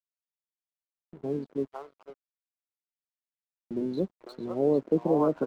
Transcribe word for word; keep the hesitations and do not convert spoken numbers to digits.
بالضبط، ما هو الفكرة إن هي